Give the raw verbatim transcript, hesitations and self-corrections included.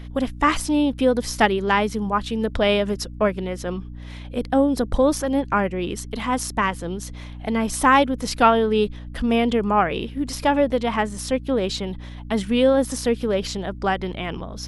What a fascinating field of study lies in watching the play of its organism. It owns a pulse and an arteries, it has spasms, and I side with the scholarly Commander Maury, who discovered that it has a circulation as real as the circulation of blood in animals.